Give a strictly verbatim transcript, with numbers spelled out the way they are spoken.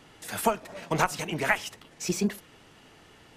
verfolgt und hat sich an ihm gerächt. Sie sind